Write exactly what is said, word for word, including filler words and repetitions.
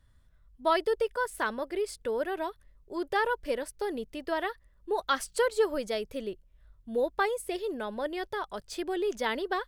ବୈଦ୍ୟୁତିକ ସାମଗ୍ରୀ ଷ୍ଟୋରର ଉଦାର ଫେରସ୍ତ ନୀତି ଦ୍ୱାରା ମୁଁ ଆଶ୍ଚର୍ଯ୍ୟ ହୋଇଯାଇଥିଲି। ମୋ ପାଇଁ ସେହି ନମନୀୟତା ଅଛି ବୋଲି ଜାଣିବା